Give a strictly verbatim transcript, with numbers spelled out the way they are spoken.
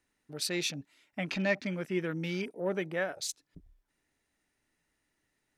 conversation and connecting with either me or the guest.